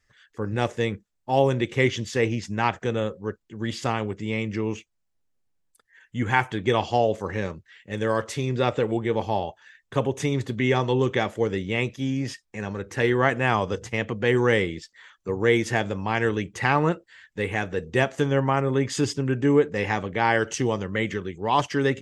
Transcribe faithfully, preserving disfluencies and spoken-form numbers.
for nothing. All indications say he's not going to re- re-sign with the Angels. You have to get a haul for him. And there are teams out there will give a haul. A couple teams to be on the lookout for, the Yankees, and I'm going to tell you right now, the Tampa Bay Rays. The Rays have the minor league talent. They have the depth in their minor league system to do it. They have a guy or two on their major league roster they